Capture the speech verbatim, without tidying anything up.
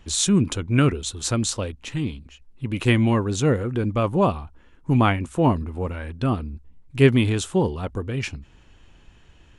soon took notice of some slight change. He became more reserved, and Bavois, whom I informed of what I had done, gave me his full approbation.